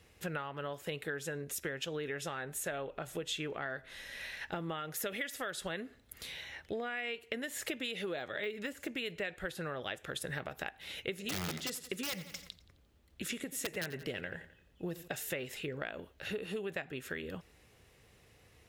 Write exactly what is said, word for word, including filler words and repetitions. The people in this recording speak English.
phenomenal thinkers and spiritual leaders on, so of which you are among. So here's the first one. Like, and this could be whoever. This could be a dead person or a live person. How about that? If you could just, if you had, if you could sit down to dinner with a faith hero, who, who would that be for you?